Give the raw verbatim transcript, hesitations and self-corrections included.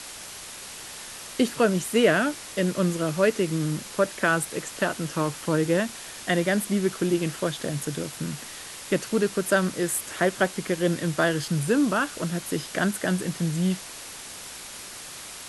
Ich freue mich sehr, in unserer heutigen Podcast-Experten-Talk-Folge eine ganz liebe Kollegin vorstellen zu dürfen. Gertrude Kutzam ist Heilpraktikerin im bayerischen Simbach und hat sich ganz, ganz intensiv